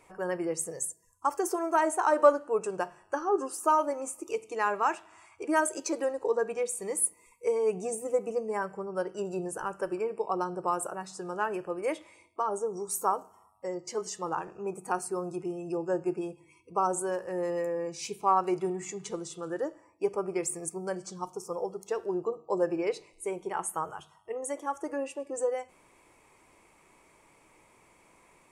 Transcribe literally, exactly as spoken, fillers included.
odaklanabilirsiniz. Hafta sonunda ise Ay Balık burcunda daha ruhsal ve mistik etkiler var. Biraz içe dönük olabilirsiniz. E, gizli ve bilinmeyen konulara ilginiz artabilir. Bu alanda bazı araştırmalar yapabilir. Bazı ruhsal e, çalışmalar, meditasyon gibi, yoga gibi bazı e, şifa ve dönüşüm çalışmaları yapabilirsiniz. Bunlar için hafta sonu oldukça uygun olabilir sevgili aslanlar. Önümüzdeki hafta görüşmek üzere.